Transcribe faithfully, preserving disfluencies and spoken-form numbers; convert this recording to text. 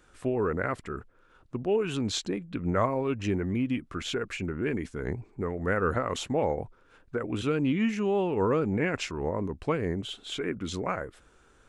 Before and after, the boy's instinctive knowledge and immediate perception of anything, no matter how small, that was unusual or unnatural on the plains saved his life.